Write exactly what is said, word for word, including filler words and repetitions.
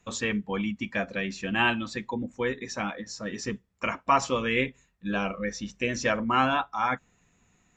en política tradicional, no sé cómo fue esa, esa- ese traspaso de la resistencia armada a